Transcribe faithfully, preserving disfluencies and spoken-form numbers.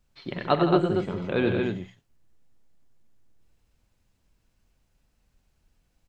Yani adadasın şu anda öyle düşün.